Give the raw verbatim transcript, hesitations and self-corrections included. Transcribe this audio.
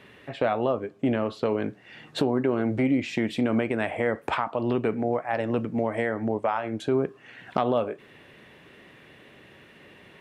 Actually, I love it, you know, so in, so when we're doing beauty shoots, you know, making that hair pop a little bit more, adding a little bit more hair and more volume to it, I love it.